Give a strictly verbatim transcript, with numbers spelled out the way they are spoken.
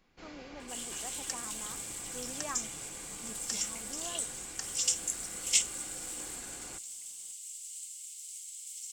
ช่วงนี้เป็นวันหยุดราชการนะรู้หรือยังหยุดยาวด้วย